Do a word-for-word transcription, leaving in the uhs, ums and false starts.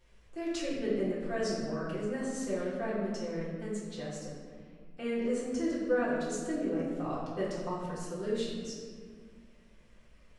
Their treatment in the present work is necessarily fragmentary and suggestive, and is intended rather to stimulate thought than to offer solutions.